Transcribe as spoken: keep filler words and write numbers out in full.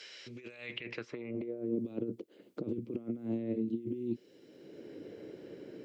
भी रहा है कि जैसे इंडिया या भारत काफ़ी पुराना है, ये भी